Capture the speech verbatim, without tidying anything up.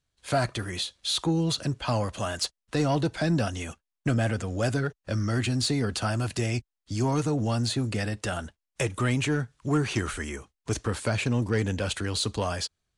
Factories, schools, and power plants, they all depend on you. No matter the weather, emergency, or time of day, you're the ones who get it done. At Grainger, we're here for you with professional-grade industrial supplies.